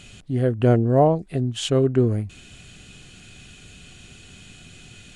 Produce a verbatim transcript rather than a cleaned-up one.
You have done wrong in so doing.